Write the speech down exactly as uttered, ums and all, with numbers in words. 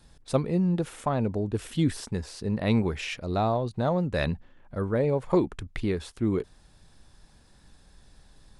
Some indefinable diffuseness in anguish allows now and then a ray of hope to pierce through it.